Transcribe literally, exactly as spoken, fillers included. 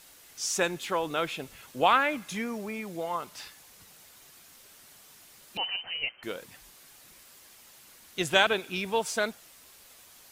central notion. Why do we want good? Is that an evil sense?